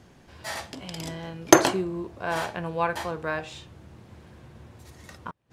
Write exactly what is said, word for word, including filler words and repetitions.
and two uh, and a watercolor brush.